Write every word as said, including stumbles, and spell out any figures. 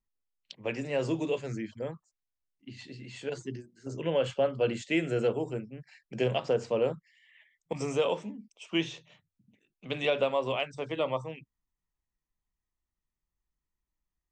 Weil die sind ja so gut offensiv, ne? Ich, ich, ich schwör's dir, die- das ist unnormal spannend, weil die stehen sehr, sehr hoch hinten mit deren Abseitsfalle und sind sehr offen. Sprich, wenn die halt da mal so ein, zwei Fehler machen,